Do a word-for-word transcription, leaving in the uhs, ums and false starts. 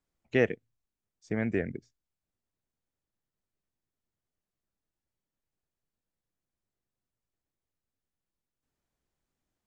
quiere, ¿sí me entiendes?